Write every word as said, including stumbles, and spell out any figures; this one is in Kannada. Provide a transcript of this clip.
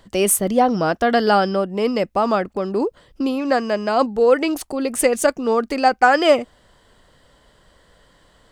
ಮತ್ತೆ ಸರ್ಯಾಗ್ ಮಾತಾಡಲ್ಲ ಅನ್ನೋದ್ನೇ ನೆಪ ಮಾಡ್ಕೊಂಡು ನೀವ್ ನನ್ನನ್ನ ಬೋರ್ಡಿಂಗ್ ಸ್ಕೂಲಿಗ್ ಸೇರ್ಸಕ್ ನೋಡ್ತಿಲ್ಲ ತಾನೇ?!